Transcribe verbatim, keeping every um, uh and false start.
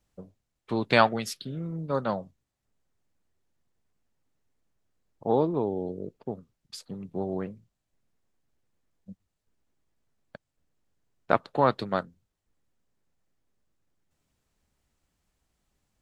Tu tem algum skin ou não? Ô, louco. Skin boa, hein? Tá por quanto, mano?